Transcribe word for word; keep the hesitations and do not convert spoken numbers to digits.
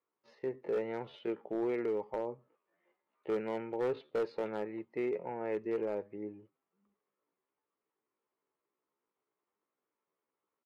Cette ayant secoué l'Europe, de nombreuses personnalités ont aidé la ville.